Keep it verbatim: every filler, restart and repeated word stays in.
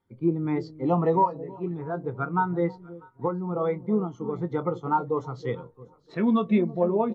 Quilmes, el hombre gol de Quilmes, Dante Fernández, gol número veintiuno en su cosecha personal, dos a cero. Segundo tiempo, el Boys